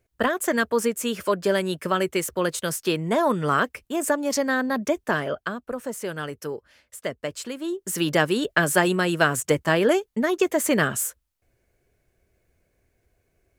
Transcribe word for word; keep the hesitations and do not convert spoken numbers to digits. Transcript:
Práce na pozicích v oddělení kvality společnosti Neonlak je zaměřená na detail a profesionalitu. Jste pečliví, zvídaví a zajímají vás detaily? Najděte si nás.